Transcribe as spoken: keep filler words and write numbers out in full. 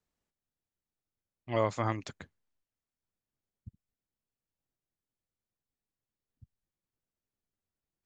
اه، فهمتك.